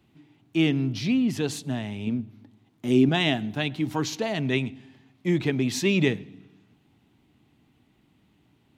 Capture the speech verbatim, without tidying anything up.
In Jesus' name, amen. Thank you for standing. You can be seated.